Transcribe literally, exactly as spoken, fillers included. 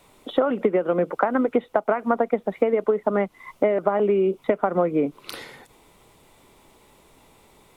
σε όλη τη διαδρομή που κάναμε και στα πράγματα και στα σχέδια που είχαμε βάλει σε εφαρμογή.